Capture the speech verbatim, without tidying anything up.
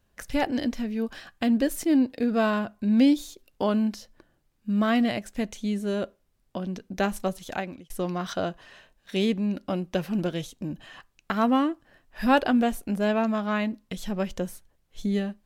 Experteninterview ein bisschen über mich und meine Expertise und das, was ich eigentlich so mache, reden und davon berichten. Aber hört am besten selber mal rein. Ich habe euch das hier